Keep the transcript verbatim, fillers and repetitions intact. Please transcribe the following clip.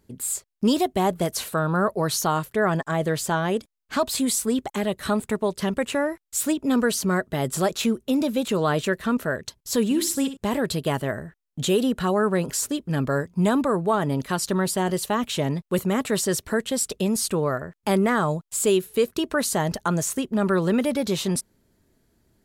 Need a bed that's firmer or softer on either side? Helps you sleep at a comfortable temperature? Sleep Number Smart Beds let you individualize your comfort, so you sleep better together. J D Power ranks Sleep Number number one in customer satisfaction with mattresses purchased in-store. And now, save fifty percent on the Sleep Number Limited Edition